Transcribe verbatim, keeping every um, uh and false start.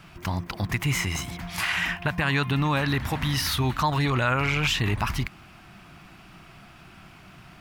ont, ont été saisis. La période de Noël est propice au cambriolage chez les particuliers.